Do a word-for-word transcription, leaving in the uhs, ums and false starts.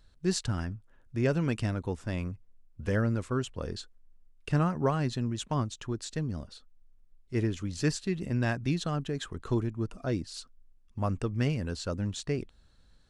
This time, the other mechanical thing, there in the first place, cannot rise in response to its stimulus. It is resisted in that these objects were coated with ice, month of May in a southern state.